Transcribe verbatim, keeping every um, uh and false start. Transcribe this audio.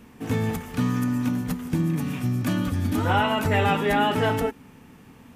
Nah, tilapia satu.